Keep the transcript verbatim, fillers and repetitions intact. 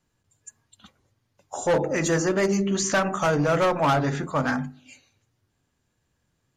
خب اجازه بدید دوستم کایلا را معرفی کنم.